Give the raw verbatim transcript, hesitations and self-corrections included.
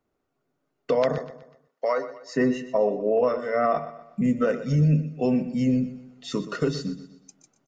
Dort beugt sich Aurora über ihn, um ihn zu küssen.